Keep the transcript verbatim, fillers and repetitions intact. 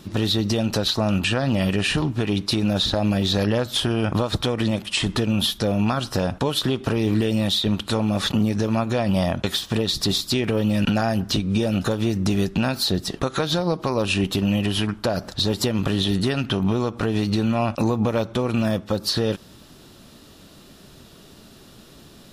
Президент Аслан Джани решил перейти на самоизоляцию во вторник, четырнадцатого марта, после проявления симптомов недомогания. Экспресс-тестирование на антиген ковид девятнадцать показало положительный результат. Затем президенту было проведено лабораторное ПЦР.